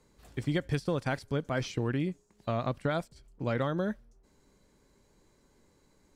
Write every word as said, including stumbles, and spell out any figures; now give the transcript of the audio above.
If you get pistol attack split by Shorty, uh, updraft, light armor,